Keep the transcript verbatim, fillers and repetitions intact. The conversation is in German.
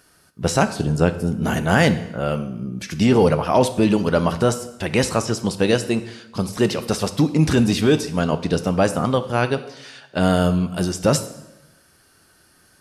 Was sagst du denn? Sagt, nein, nein, ähm, studiere oder mach Ausbildung oder mach das, vergesst Rassismus, vergesst Ding, konzentriere dich auf das, was du intrinsisch willst. Ich meine, ob die das dann weiß, eine andere Frage. Ähm, also ist das